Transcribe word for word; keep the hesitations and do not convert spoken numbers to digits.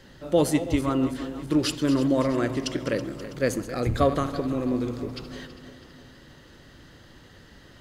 pozitivan, društveno, moralno, etički predznak, ali kao takav moramo da ga proučimo.